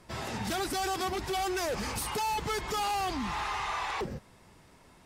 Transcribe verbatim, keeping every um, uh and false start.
జనసేన ప్రభుత్వాన్ని స్థాపిద్దాం.